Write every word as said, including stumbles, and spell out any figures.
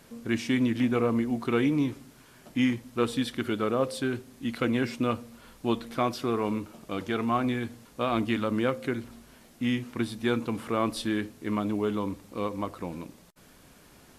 решений лидерами Украины и Российской Федерации, и, конечно, вот канцлером Германии Ангела Меркель и президентом Франции Эммануэлем Макроном.